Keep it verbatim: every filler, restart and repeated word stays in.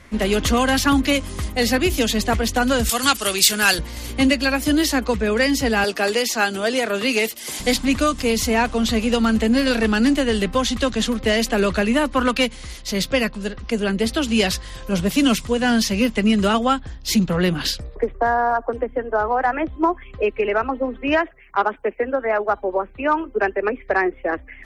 treinta y ocho horas, aunque el servicio se está prestando de forma provisional. En declaraciones a COPE Ourense, la alcaldesa Noelia Rodríguez explicó que se ha conseguido mantener el remanente del depósito que surte a esta localidad, por lo que se espera que durante estos días los vecinos puedan seguir teniendo agua sin problemas. Que está acontecendo agora mesmo é que levamos dous días abastecendo de auga a poboación durante máis franxas.